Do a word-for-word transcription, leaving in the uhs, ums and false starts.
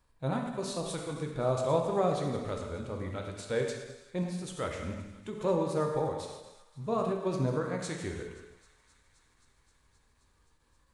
An act was subsequently passed authorizing the President of the United States, in his discretion, to close their ports, but it was never executed.